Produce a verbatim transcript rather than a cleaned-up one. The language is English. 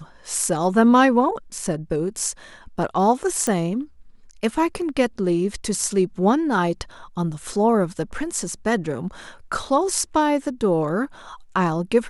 "Sell them I won't," said Boots, "but all the same, if I can get leave to sleep one night on the floor of the Princess' bedroom, close by the door, I'll give